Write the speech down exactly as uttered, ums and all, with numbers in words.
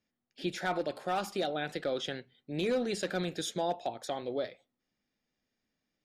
He traveled across the Atlantic Ocean, nearly succumbing to smallpox on the way.